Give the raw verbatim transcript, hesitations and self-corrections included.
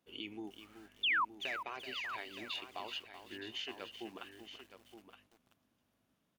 一幕在巴基斯坦引起保守人士的不满。